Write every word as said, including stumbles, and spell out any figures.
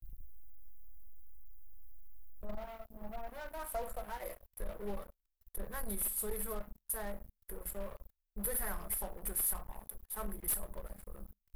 哦，那那好可爱呀！对我，对，那你所以说在比如说你最想养的宠物就是小猫，对，相比于小狗来说的。